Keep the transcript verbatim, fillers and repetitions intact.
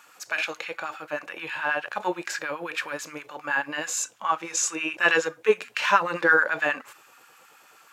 special kickoff event that you had a couple weeks ago, which was Maple Madness. Obviously, that is a big calendar event